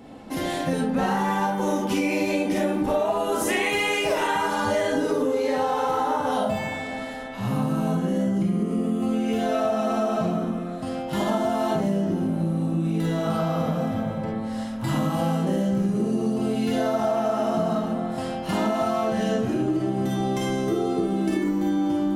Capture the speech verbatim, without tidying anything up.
The baffled king composing hallelujah, hallelujah, hallelujah, hallelujah, hallelujah.